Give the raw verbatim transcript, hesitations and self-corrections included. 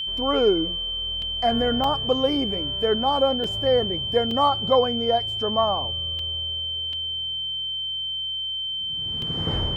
through and they're not believing, they're not understanding, they're not going the extra mile.